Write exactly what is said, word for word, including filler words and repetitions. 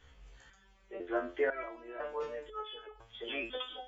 de plantear la unidad de poder dentro de los judicialistas.